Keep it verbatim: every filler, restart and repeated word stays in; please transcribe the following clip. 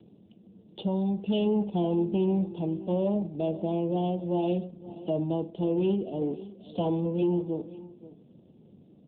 Chongping Kambing Temple, Bazaar Rise, Dormitory, and some ring road.